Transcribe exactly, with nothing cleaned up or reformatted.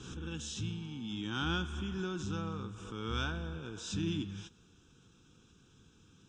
Si un philosophe assis